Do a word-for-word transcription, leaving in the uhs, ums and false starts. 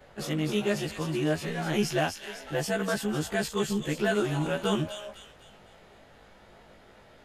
Las enemigas escondidas en una isla, las armas, unos cascos, un teclado y un ratón.